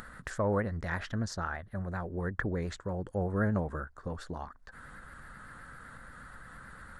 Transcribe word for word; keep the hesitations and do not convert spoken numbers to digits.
forward and dashed him aside, and without word to waste rolled over and over, close locked.